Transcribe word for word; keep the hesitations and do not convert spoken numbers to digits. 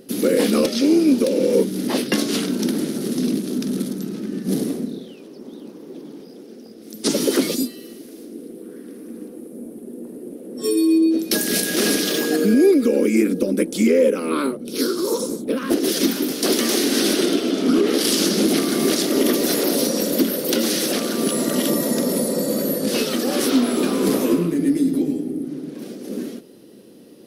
¡Ven al mundo! ¡Mundo, ir donde quiera!